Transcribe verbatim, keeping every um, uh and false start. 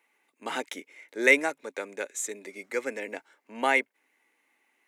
ꯃꯍꯥꯛꯀꯤ ꯂꯩꯉꯥꯛ ꯃꯇꯝꯗ ꯁꯤꯟꯙꯒꯤ ꯒꯚꯔꯅꯔꯅ ꯃꯥꯏ